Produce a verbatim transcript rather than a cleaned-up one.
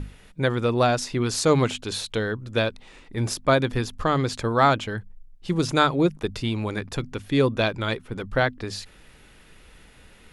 Nevertheless, he was so much disturbed that, in spite of his promise to Roger, he was not with the team when it took the field that night for the practice.